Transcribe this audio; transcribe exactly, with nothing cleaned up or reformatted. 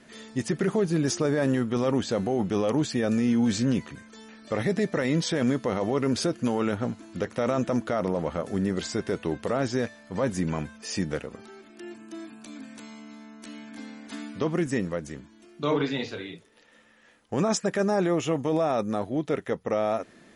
І ці прыходзілі славяне ў Беларусь, або ў Беларусі яны і ўзніклі. Пра гэта і пра іншае мы пагаворым з этнолегам, дактарантам Карлавага універсітэту ў Празе Вадзімам Сідаравым. Добрый дзень, Вадзім. Добрый дзень, Сергей. У нас на канале ўжо была адна гутарка пра